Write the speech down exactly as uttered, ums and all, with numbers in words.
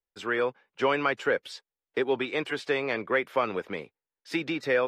Israel, join my trips. It will be interesting and great fun with me. See details.